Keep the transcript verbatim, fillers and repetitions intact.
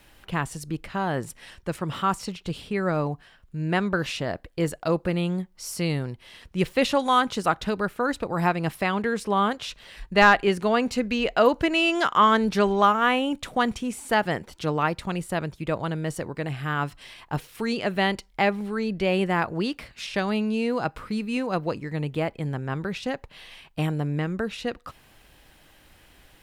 podcast is because the From Hostage to Hero membership is opening soon. The official launch is October first, but we're having a founders launch that is going to be opening on July twenty-seventh. July twenty-seventh. You don't want to miss it. We're going to have a free event every day that week showing you a preview of what you're going to get in the membership, and the membership